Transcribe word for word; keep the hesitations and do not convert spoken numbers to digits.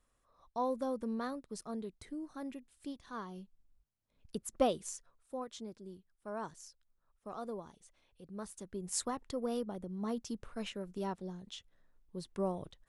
Although the mount was under two hundred feet high, its base, fortunately for us, for otherwise it must have been swept away by the mighty pressure of the avalanche, was broad